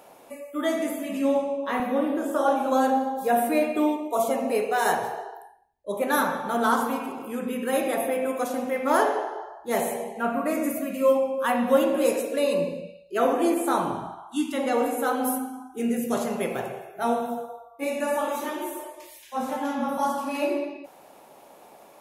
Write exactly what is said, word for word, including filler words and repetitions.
Today this video I am going to solve your F A two question paper. Okay na? Now last week you did write F A two question paper. Yes. Now today this video I am going to explain every sum, each and every sums in this question paper. Now take the solutions. Question number first name.